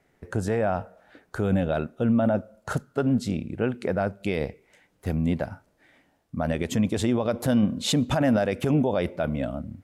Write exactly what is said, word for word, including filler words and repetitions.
그제야 그 은혜가 얼마나 컸던지를 깨닫게 됩니다. 만약에 주님께서 이와 같은 심판의 날에 경고가 있다면